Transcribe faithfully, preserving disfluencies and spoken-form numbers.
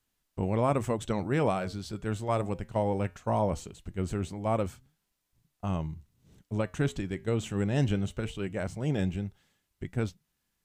But what a lot of folks don't realize is that there's a lot of what they call electrolysis, because there's a lot of um, electricity that goes through an engine, especially a gasoline engine, because